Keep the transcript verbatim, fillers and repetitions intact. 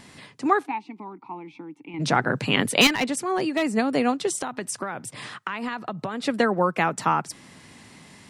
to more fashion-forward collared shirts and jogger pants. And I just want to let you guys know they don't just stop at scrubs. I have a bunch of their workout tops.